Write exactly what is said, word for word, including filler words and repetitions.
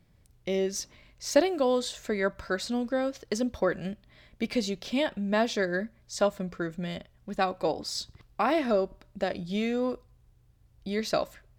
is setting goals for your personal growth is important because you can't measure self-improvement without goals. I hope that you yourself